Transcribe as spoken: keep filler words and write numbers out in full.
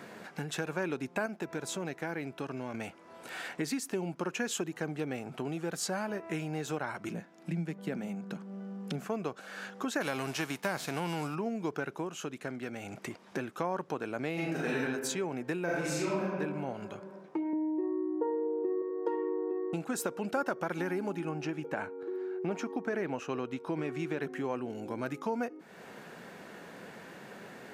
nel cervello di tante persone care intorno a me. Esiste un processo di cambiamento universale e inesorabile, l'invecchiamento. In fondo, cos'è la longevità se non un lungo percorso di cambiamenti, del corpo, della mente, delle relazioni, della visione del mondo? In questa puntata parleremo di longevità. Non ci occuperemo solo di come vivere più a lungo, ma di come